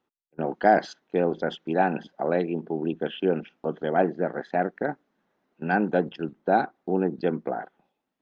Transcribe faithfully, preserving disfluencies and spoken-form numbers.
En el cas que els aspirants al·leguin publicacions o treballs de recerca, n'han d'adjuntar un exemplar.